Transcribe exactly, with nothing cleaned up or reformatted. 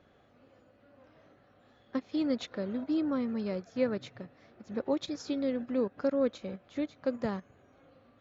Афиночка, любимая моя девочка, я тебя очень сильно люблю. Короче, чуть когда.